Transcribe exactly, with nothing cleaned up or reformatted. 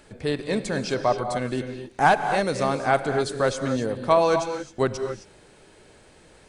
paid internship opportunity at Amazon after his freshman year of college, which